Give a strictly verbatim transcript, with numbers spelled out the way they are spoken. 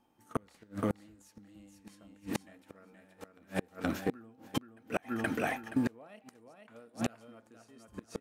because it means me something natural, natural, natural, blue, blue, black, and black, and the white, the white does not exist.